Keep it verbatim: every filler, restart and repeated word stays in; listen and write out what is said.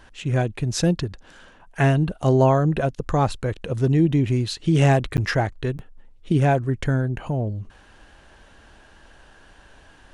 she had consented, and, alarmed at the prospect of the new duties he had contracted, he had returned home.